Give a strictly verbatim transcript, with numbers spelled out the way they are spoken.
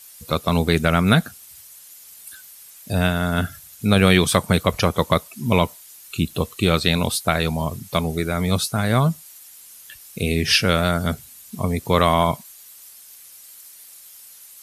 a tanúvédelemnek. Nagyon jó szakmai kapcsolatokat alakított ki az én osztályom a tanúvédelmi osztállyal, és amikor a